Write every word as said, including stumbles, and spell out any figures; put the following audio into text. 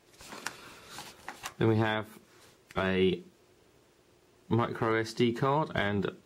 Then we have a micro S D card and